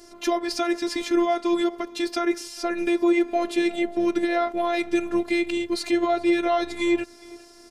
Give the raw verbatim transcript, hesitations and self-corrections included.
चौबीस तारीख से इसकी शुरुआत होगी और पच्चीस तारीख संडे को ये पहुंचेगी बोध गया, वहाँ एक दिन रुकेगी, उसके बाद ये राजगीर